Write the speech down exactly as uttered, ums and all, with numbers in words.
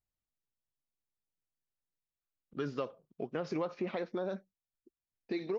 بالظبط. وفي نفس الوقت في حاجه اسمها تيك